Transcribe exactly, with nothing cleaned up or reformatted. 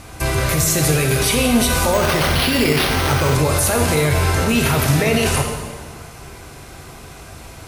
Considering a change or just curious about what's out there, we have many